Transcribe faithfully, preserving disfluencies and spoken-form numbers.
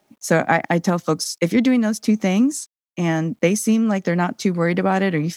So I, I tell folks, if you're doing those two things and they seem like they're not too worried about it, or you